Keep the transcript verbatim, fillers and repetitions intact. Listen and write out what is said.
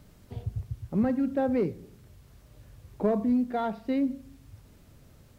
Amayutabe, Kobin Kasi,